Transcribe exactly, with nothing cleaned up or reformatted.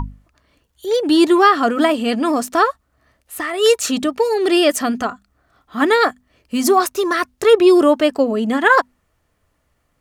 यी बिरुवाहरूलाई हेर्नुहोस् त, साह्रै छिटो पो उम्रिएछन् त! हन हिजो अस्ति मात्रै बिउ रोपेको होइन र?